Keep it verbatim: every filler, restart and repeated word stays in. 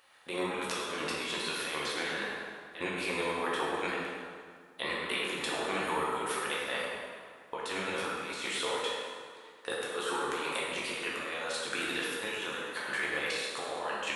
They moved with the limitations of famous men, and became no more to women, and who would even to women who were good for anything, or to men of a baser sort, that those who were being educated by us to be the defenders of their country may scorn to